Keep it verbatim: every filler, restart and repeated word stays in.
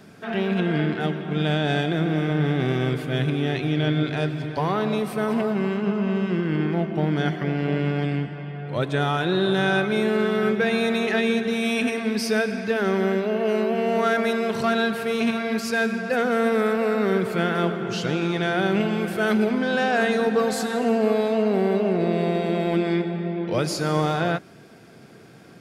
أغلالا فهي إلى الأذقان فهم مقمحون وجعلنا من بين أيديهم سدا ومن خلفهم سدا فأغشيناهم فهم لا يبصرون وسواء